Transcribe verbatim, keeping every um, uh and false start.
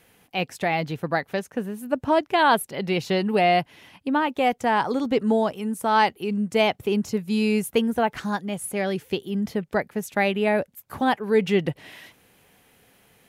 Extra Angie for breakfast, because this is the podcast edition where you might get uh, a little bit more insight, in-depth interviews, things that I can't necessarily fit into breakfast radio. It's quite rigid.